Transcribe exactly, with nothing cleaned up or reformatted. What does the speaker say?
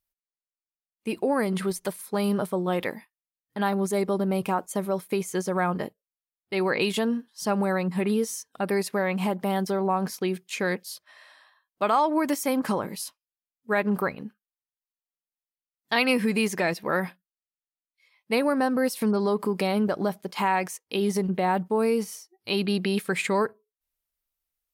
The orange was the flame of a lighter, and I was able to make out several faces around it. They were Asian, some wearing hoodies, others wearing headbands or long-sleeved shirts, but all wore the same colors, red and green. I knew who these guys were. They were members from the local gang that left the tags Asian Bad Boys, A B B for short.